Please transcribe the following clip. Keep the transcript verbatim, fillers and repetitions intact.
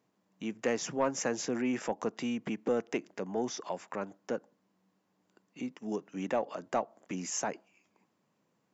if there's one sensory faculty people take the most of granted it would without a doubt be sight